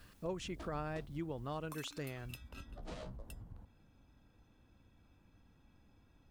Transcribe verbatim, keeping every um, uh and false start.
Oh, she cried, you will not understand.